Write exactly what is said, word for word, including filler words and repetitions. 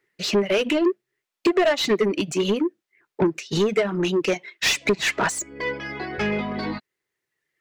Regeln, überraschenden Ideen und jeder Menge Spielspaß.